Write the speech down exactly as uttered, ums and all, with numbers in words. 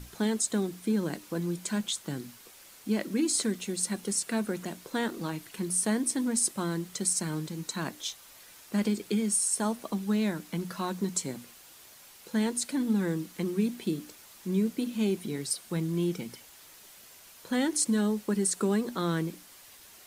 Plants don't feel it when we touch them. Yet researchers have discovered that plant life can sense and respond to sound and touch, that it is self-aware and cognitive. Plants can learn and repeat new behaviors when needed. Plants know what is going on